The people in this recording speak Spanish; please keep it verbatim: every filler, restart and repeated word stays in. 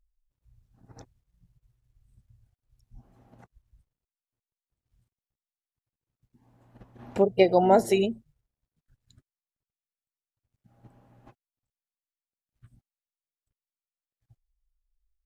Porque, ¿cómo así?